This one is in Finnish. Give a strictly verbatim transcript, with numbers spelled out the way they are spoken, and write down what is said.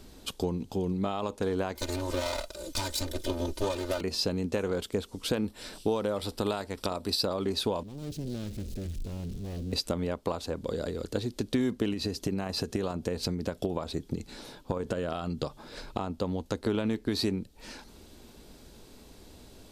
Kun, kun mä aloittelin lääkäriuraa kahdeksankymmentäluvun puolivälissä, niin terveyskeskuksen vuodeosaston lääkekaapissa oli suomalaisen lääketehtaan valmistamia placeboja, joita sitten tyypillisesti näissä tilanteissa, mitä kuvasit, niin hoitaja antoi. Anto. Mutta kyllä nykyisin